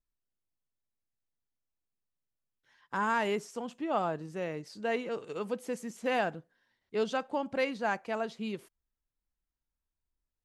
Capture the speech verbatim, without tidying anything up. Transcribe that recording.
Ah, esses são os piores, é. Isso daí, eu, eu vou te ser sincero, eu já comprei já aquelas rifas.